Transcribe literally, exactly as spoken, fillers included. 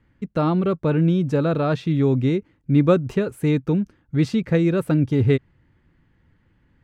ಈ ತಾಮ್ರಪರ್ಣಿ ಜಲರಾಶಿಯೋಗೆ ನಿಬಧ್ಯ ಸೇತುಂ ವಿಶಿಖೈರಸಂಖ್ಯೈಃ